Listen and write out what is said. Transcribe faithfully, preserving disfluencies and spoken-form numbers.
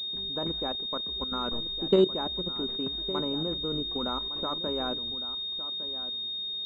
దాన్ని క్యాచ్ పట్టుకున్నాడు. ఇక ఈ క్యాచ్ ను చూసి మన ఎంఎస్ ధోని కూడా షాక్ అయ్యారు.